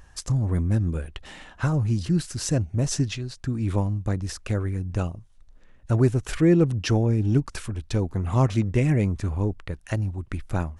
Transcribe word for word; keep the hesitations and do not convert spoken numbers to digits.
Stan remembered how he used to send messages to Yvonne by this carrier dove, and with a thrill of joy looked for the token, hardly daring to hope that any would be found.